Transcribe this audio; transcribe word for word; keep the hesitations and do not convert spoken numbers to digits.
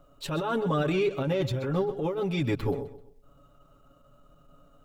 છલાંગ મારી અને ઝરણું ઓળંગી દીધું.